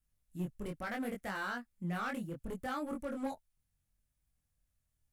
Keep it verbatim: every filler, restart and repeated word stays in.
இப்படி படம் எடுத்தா நாடு எப்படித்தான் உருப்படுமோ?